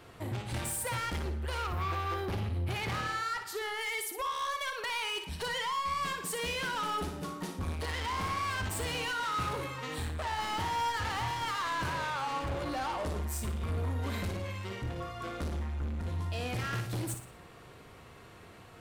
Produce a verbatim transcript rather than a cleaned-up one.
sad and blue, and I just wanna make love to you, love to you, oh, love to you, and I can